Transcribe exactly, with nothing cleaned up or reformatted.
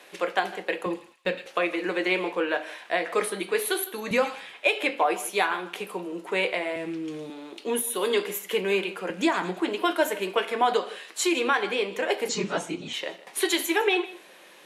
importante per, per poi lo vedremo col eh, corso di questo studio, e che poi sia anche comunque ehm, un sogno che, che noi ricordiamo, quindi qualcosa che in qualche modo ci rimane dentro e che ci infastidisce. Successivamente